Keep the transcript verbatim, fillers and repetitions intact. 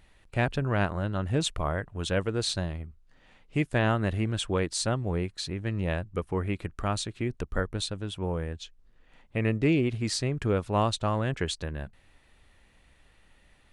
Captain Ratlin, on his part, was ever the same. He found that he must wait some weeks even yet before he could prosecute the purpose of his voyage, and indeed he seemed to have lost all interest in it.